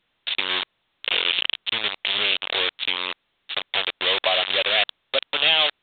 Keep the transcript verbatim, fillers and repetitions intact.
to a human being or to some kind of robot on the other end. But for now,